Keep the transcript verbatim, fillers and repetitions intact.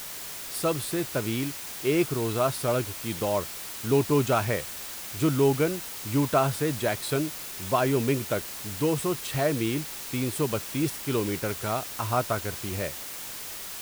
سب سے طویل ایک روزہ سڑک کی دوڑ لوٹوجا ہے جو لوگن، یوٹاہ سے جیکسن، وائیومنگ تک دو سو چھ میل تین سو بتیس کلومیٹر کا احاطہ کرتی ہے۔